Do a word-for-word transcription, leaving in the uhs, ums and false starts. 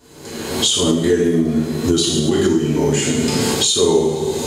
So I'm getting this wiggly motion. So